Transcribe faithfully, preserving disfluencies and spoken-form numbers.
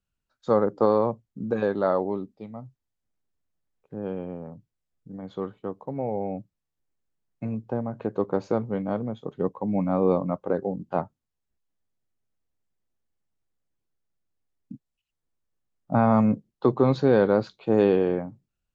sobre todo de la última, que me surgió como un tema que tocaste al final, me surgió como una duda, una pregunta. Am, ¿tú consideras que